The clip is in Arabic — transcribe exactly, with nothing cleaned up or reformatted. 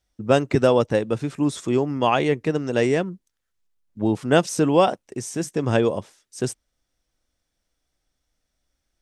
البنك دوت هيبقى فيه فلوس في يوم معين كده من الايام، وفي نفس الوقت السيستم هيقف. سيستم